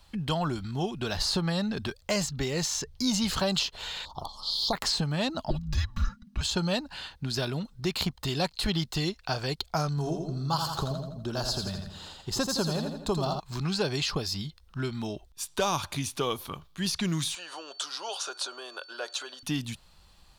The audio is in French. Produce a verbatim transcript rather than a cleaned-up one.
dans le mot de la semaine de S B S Easy French. Alors, chaque semaine, en début de semaine, nous allons décrypter l'actualité avec un mot marquant de la semaine. Et cette semaine, Thomas, vous nous avez choisi le mot star, Christophe. Puisque nous suivons toujours cette semaine l'actualité du